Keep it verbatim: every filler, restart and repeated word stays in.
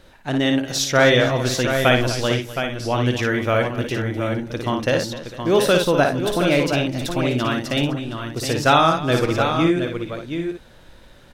And then Australia obviously famously won the jury vote but didn't win the contest. We also saw that in twenty eighteen and twenty nineteen with César, Nobody But You.